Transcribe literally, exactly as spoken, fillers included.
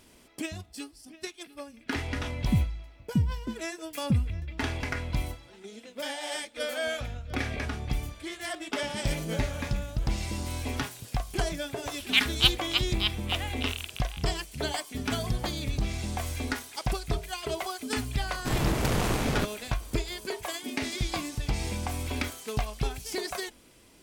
Pimp juice, I'm thinking for you. Bad in the motor. I need it back, girl. Get at me back, girl. Play her, you can see me. Act like you know me. I put the dollar with the guy. You know that pimpin' ain't easy. So I'm my sister.